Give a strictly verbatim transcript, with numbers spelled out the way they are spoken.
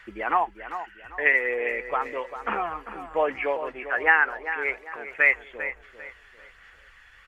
no, no, eh, quando un po' il gioco di Italiano, che confesso